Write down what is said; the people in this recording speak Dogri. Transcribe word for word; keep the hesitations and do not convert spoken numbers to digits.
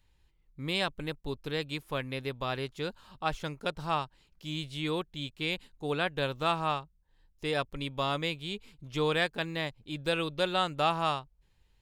में अपने पुत्तरै गी फड़ने दे बारे च आशंकत हा की जे ओह् टीकें कोला डरदा हा ते अपनी बाह्‌में गी जोरै कन्नै इद्धर-उद्धर ल्हांदा हा।